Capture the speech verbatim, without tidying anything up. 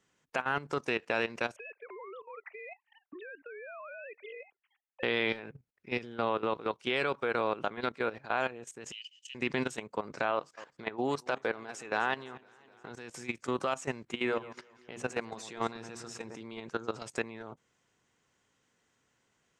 tanto te, te adentraste eh, eh, lo, lo, lo quiero, pero también lo quiero dejar, es decir, sentimientos encontrados. Me gusta, pero me hace daño. Entonces, si tú, tú has sentido esas emociones, esos sentimientos, los has tenido